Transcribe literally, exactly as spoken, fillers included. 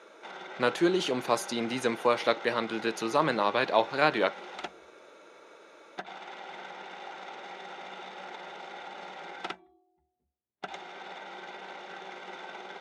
Natürlich umfasst die in diesem Vorschlag behandelte Zusammenarbeit auch radioaktive